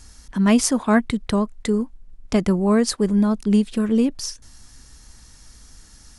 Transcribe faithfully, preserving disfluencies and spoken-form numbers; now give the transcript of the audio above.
Am I so hard to talk to that the words will not leave your lips?